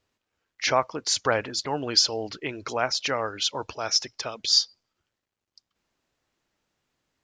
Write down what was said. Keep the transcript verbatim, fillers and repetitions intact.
Chocolate spread is normally sold in glass jars or plastic tubs.